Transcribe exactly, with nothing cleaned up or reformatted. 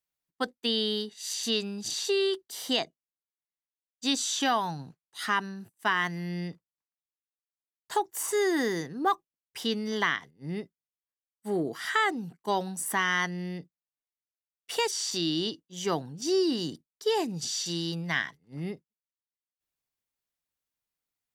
不知新思竭，日常贪飯。托此莫偏難，無限江山。撇時容易見時難。